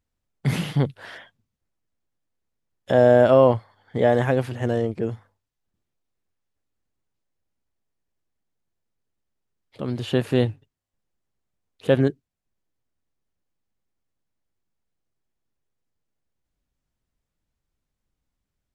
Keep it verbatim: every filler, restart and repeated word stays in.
اه آه، يعني حاجة في الحنين كده. طب انت شايف ايه؟ شايف ن...